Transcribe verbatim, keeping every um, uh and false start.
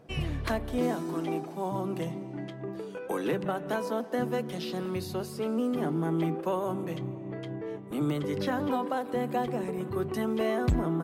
Haki yako ni kuonge. Ule bata zote vacation misosi ni nyama mipombe. Nimejichanga upate kagari kutembea mama.